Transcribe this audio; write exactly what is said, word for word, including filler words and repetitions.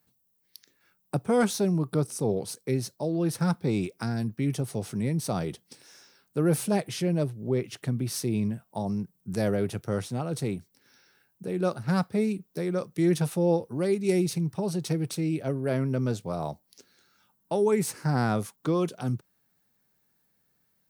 A person with good thoughts is always happy and beautiful from the inside, the reflection of which can be seen on their outer personality. They look happy, they look beautiful, radiating positivity around them as well. Always have good and